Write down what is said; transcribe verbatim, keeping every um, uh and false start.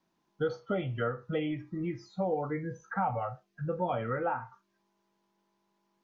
The stranger placed his sword in its scabbard, and the boy relaxed.